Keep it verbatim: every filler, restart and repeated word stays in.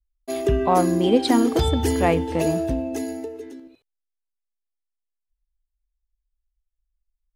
और मेरे चैनल को सब्सक्राइब करें।